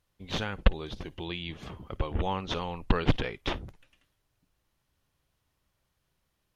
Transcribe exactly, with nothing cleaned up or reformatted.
An example is to believe about one's own birth date.